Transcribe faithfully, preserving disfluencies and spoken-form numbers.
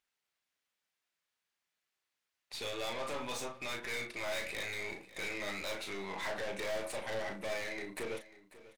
ان شاء الله. عامة انبسطت ان انا اتكلمت معاك يعني، واتكلمنا عن الاكل وحاجة دي اكتر حاجة بحبها يعني وكده.